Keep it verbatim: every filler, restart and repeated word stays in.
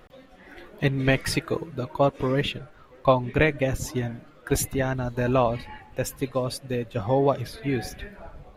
In Mexico, the corporation Congregación Cristiana de los Testigos de Jehová is used.